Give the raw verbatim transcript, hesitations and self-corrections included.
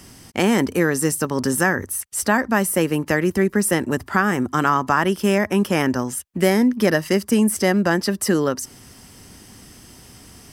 and irresistible desserts. Start by saving thirty-three percent with Prime on all body care and candles. Then get a fifteen-stem bunch of tulips